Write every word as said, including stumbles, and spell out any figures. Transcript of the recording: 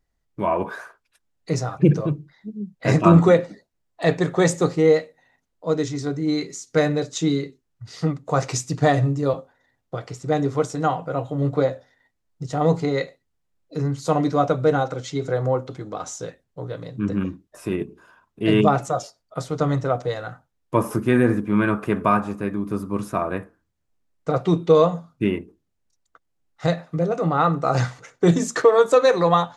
Wow. Esatto. È E tanto. dunque è per questo che ho deciso di spenderci qualche stipendio, qualche stipendio forse no, però comunque diciamo che eh, sono abituato a ben altre cifre molto più basse, ovviamente, Mhm, sì. e E valsa ass- assolutamente la pena. posso chiederti più o meno che budget hai dovuto sborsare? Tra tutto? Sì. Eh, bella domanda, preferisco non saperlo, ma